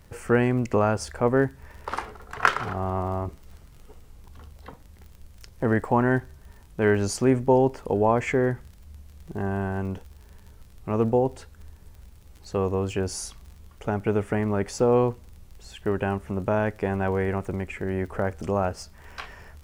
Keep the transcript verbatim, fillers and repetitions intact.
Framed glass cover. Uh, every corner there's a sleeve bolt, a washer, and another bolt. So those just clamp to the frame like so, screw it down from the back, and that way you don't have to make sure you crack the glass.